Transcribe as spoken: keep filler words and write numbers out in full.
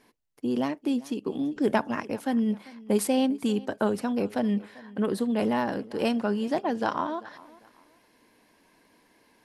Thì lát đi chị cũng thử đọc lại cái phần đấy xem, thì ở trong cái phần nội dung đấy là tụi em có ghi rất là rõ